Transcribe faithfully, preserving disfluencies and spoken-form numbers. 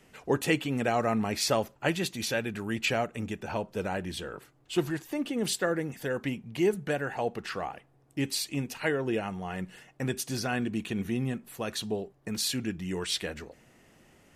or taking it out on myself. I just decided to reach out and get the help that I deserve. So if you're thinking of starting therapy, give BetterHelp a try. It's entirely online, and it's designed to be convenient, flexible, and suited to your schedule.